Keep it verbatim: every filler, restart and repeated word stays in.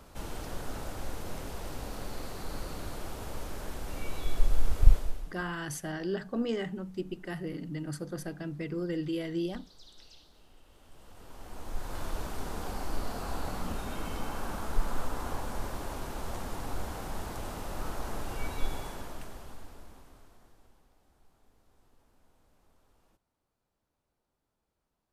Casa, las comidas no típicas de, de nosotros acá en Perú del día a día.